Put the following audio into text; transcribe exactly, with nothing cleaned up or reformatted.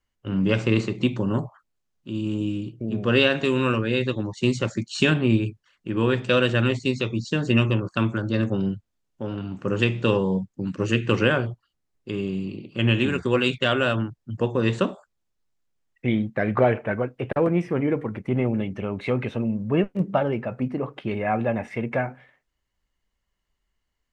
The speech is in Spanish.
un viaje de ese tipo, ¿no? Y, y por Sí, ahí antes uno lo veía esto como ciencia ficción y, y vos ves que ahora ya no es ciencia ficción, sino que lo están planteando como un, como un proyecto, un proyecto real. Eh, en el libro sí, que vos leíste habla un, un poco de eso. sí, tal cual, tal cual. Está buenísimo el libro porque tiene una introducción que son un buen par de capítulos que hablan acerca